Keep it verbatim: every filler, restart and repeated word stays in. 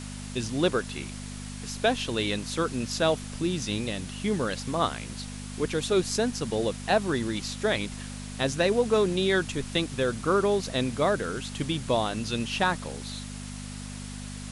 is liberty, especially in certain self-pleasing and humorous minds, which are so sensible of every restraint as they will go near to think their girdles and garters to be bonds and shackles.